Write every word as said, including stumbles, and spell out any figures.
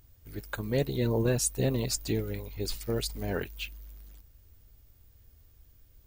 with comedian Les Dennis during his first marriage.